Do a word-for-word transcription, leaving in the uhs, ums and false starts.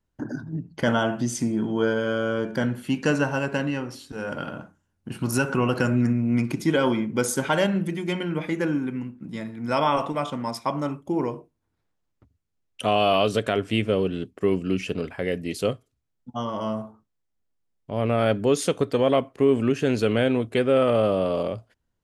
كان على البي سي، وكان في كذا حاجة تانية بس آه، مش متذكر ولا كان من, من كتير قوي. بس حاليا الفيديو جيم الوحيدة اللي من يعني اللي بنلعبها على طول عشان مع أصحابنا الكورة. اه، قصدك على الفيفا والبرو ايفولوشن والحاجات دي صح؟ اه اه. انا بص كنت بلعب برو ايفولوشن زمان وكده.